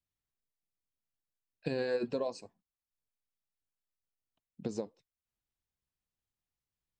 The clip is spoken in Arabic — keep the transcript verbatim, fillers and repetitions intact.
آه، دراسة. بالظبط.